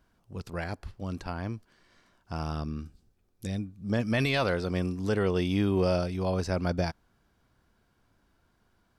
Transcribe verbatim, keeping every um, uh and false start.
with rap one time, um, and ma- many others. I mean, literally, you uh, you always had my back.